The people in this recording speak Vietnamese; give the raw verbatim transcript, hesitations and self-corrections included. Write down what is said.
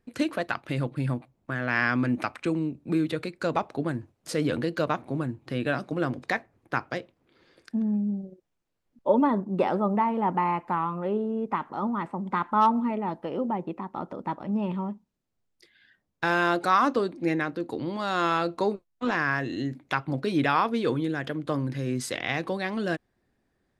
thiết phải tập hì hục hì hục, mà là mình tập trung build cho cái cơ bắp của mình, xây dựng cái cơ bắp của mình, thì cái đó cũng là một cách tập ấy. Ừm. Ủa mà dạo gần đây là bà còn đi tập ở ngoài phòng tập không? Hay là kiểu bà chỉ tập ở tự tập ở nhà thôi? À, có, tôi ngày nào tôi cũng ờ, cố gắng là tập một cái gì đó, ví dụ như là trong tuần thì sẽ cố gắng lên